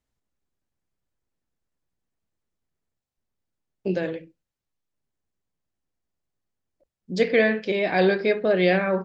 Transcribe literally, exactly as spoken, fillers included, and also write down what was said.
Dale. Yo creo que algo que podría